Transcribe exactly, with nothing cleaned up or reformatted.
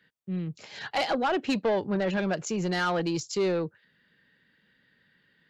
Mm. I, a lot of people, when they're talking about seasonalities too,